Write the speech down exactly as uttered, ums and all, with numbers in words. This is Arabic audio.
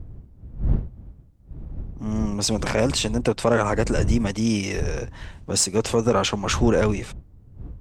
مم، بس ما تخيلتش ان انت بتتفرج على الحاجات القديمة دي، آه، بس جاد فاذر عشان مشهور قوي.